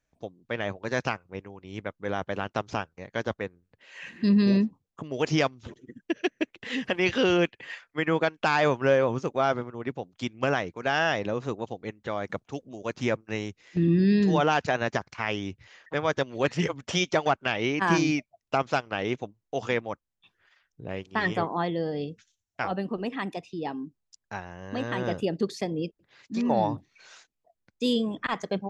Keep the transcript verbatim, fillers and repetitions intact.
ผมไปไหนผมก็จะสั่งเมนูนี้แบบเวลาไปร้านตามสั่งเนี่ยก็จะเป็นหมูอือหือหมูกระเทียมอันนี้คือเมนูกันตายผมเลยผมรู้สึกว่าเป็นเมนูที่ผมกินเมื่อไหร่ก็ได้แล้วรู้สึกว่าผมเอนจอยกับทุกหมูกระเทียมในอืทั่วมราชอาณาจักรไทยไม่ว่าจะหมูกระเทียมที่จังหวัดไหนที่ค่ะตามสั่งไหนผมโอเคหมดอะไรอย่างนี้ต่างจากออยเลยอ้าวออยเป็นคนไม่ทานกระเทียมอ่ไม่ทานากระเทียมทุกชนิดอืม จริงเหรอจริงอาจจะเป็นเพราะ